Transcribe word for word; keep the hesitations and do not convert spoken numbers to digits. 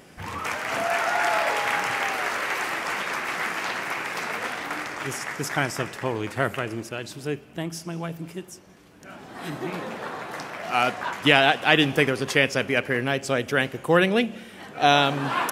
This, this kind of stuff totally terrifies me, so I just want to say thanks to my wife and kids. uh, yeah, I, I didn't think there was a chance I'd be up here tonight, so I drank accordingly. Um,